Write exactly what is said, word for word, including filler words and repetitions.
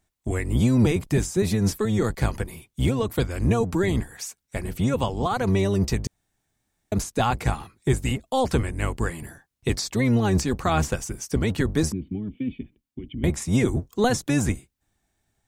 When you make decisions for your company, you look for the no-brainers. And if you have a lot of mailing to do, Stamps dot com is the ultimate no-brainer. It streamlines your processes to make your business more efficient, which makes you less busy.